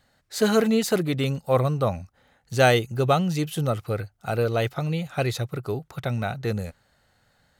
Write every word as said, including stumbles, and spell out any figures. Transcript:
सोहोरनि सोरगिदिं अरन दं जाय गोबां जिब-जुनारफोर आरो लाइफांनि हारिसाफोरखौ फोथांना दोनो।